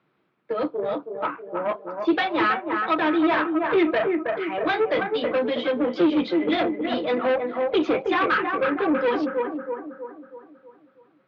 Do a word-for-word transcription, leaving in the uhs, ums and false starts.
德国、法国、西班牙、澳大利亚、日本、台湾等地纷纷宣布继续承认 B N O， 并且加码提供更多。